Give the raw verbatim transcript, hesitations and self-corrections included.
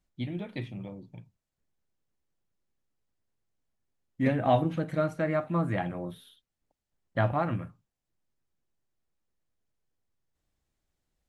yirmi dört yaşında oldu. Yani Avrupa transfer yapmaz yani Oğuz. Yapar mı?